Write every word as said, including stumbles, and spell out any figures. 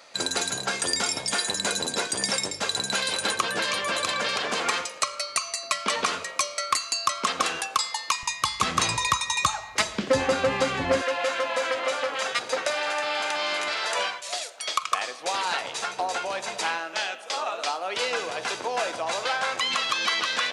All boys in town, that's all. Follow you, I said boys all around.